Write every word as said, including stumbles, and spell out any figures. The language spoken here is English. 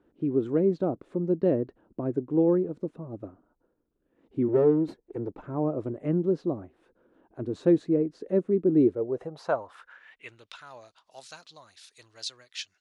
he was raised up from the dead by the glory of the Father. He rose in the power of an endless life and associates every believer with himself in the power of that life in resurrection.